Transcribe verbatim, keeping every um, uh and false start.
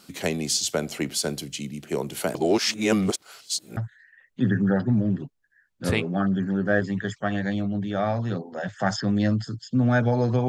U K needs to spend three percent of G D P on defence. E dos melhores do mundo. Sim. O ano de dois mil e dez em que a Espanha ganhou o Mundial, ele é facilmente, se não é bola de ouro,